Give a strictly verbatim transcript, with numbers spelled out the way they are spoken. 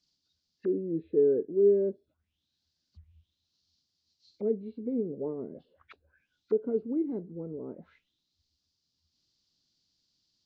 who you share it with. Like just being wise. Because we have one life.